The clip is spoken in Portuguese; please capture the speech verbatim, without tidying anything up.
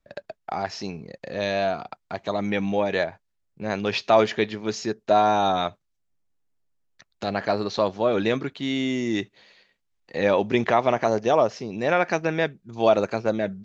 Assim, é aquela memória, né, nostálgica de você tá, tá na casa da sua avó. Eu lembro que é, eu brincava na casa dela, assim, nem era na casa da minha avó, era da casa da minha